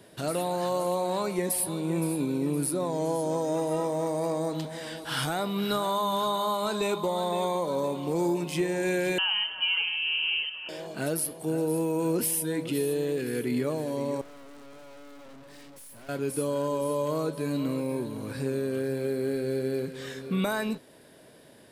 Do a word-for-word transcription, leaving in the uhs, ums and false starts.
هرای سوزان هم ناله با موجه از قصه گریان سرداد نوحه من